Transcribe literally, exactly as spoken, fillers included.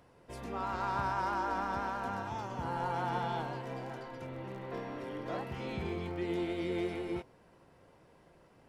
Smile, lucky day.